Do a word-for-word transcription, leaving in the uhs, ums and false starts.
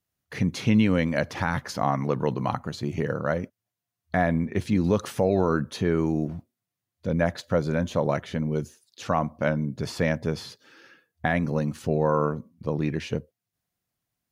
continuing attacks on liberal democracy here, right? And if you look forward to the next presidential election with Trump and DeSantis angling for the leadership